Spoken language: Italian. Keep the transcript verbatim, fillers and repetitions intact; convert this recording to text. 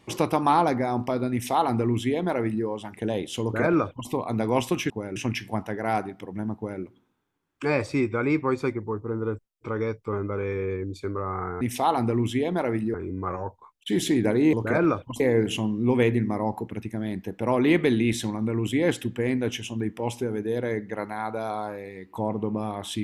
Sono stato a Malaga un paio d'anni fa, l'Andalusia è meravigliosa anche lei, solo che ad Bella. agosto, ad agosto c'è quello, sono cinquanta gradi, il problema è quello. Eh sì, da lì poi sai che puoi prendere il traghetto e andare, mi sembra, Anni fa l'Andalusia è meravigliosa. in Marocco. Sì, sì, da lì lo, che- Bella. eh, son- lo vedi il Marocco praticamente, però lì è bellissimo, l'Andalusia è stupenda, ci sono dei posti da vedere, Granada e Cordoba,